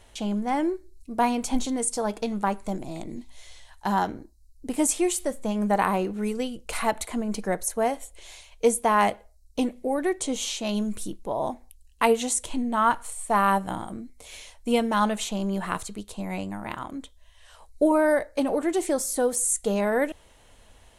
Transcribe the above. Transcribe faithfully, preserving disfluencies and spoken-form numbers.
shame them. My intention is to like invite them in. Um, because here's the thing that I really kept coming to grips with is that in order to shame people, I just cannot fathom the amount of shame you have to be carrying around. Or in order to feel so scared